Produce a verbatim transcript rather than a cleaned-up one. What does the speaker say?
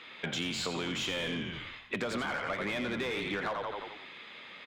G solution. It doesn't matter. Like at the end of the day, you're helping.